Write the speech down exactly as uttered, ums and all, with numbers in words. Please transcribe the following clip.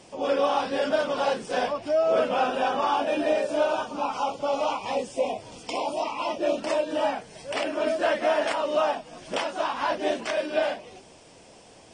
والوادي مبغزة والبرلمان اللي سرق محطة حسه وصحة الذلة المشتكى يلا يا صحة الذلة.